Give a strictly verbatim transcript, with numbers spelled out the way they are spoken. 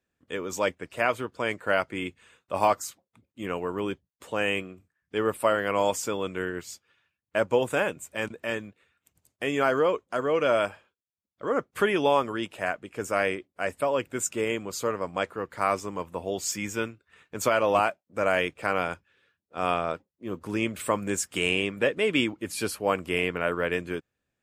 It was like the Cavs were playing crappy. The Hawks, you know, were really playing. They were firing on all cylinders at both ends. And and and you know, I wrote I wrote a I wrote a pretty long recap because I, I felt like this game was sort of a microcosm of the whole season. And so I had a lot that I kind of uh you know gleamed from this game that maybe it's just one game and I read into it.